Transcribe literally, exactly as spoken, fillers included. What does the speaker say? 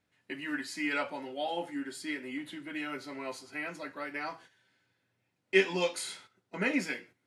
If you were to see it up on the wall, if you were to see it in a YouTube video in someone else's hands, like right now, it looks amazing.